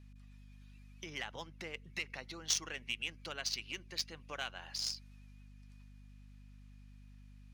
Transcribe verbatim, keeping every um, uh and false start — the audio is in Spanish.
Labonte decayó en su rendimiento las siguientes temporadas.